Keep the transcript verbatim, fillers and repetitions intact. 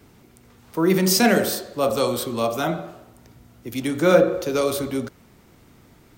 For even sinners love those who love them. If you do good to those who do good,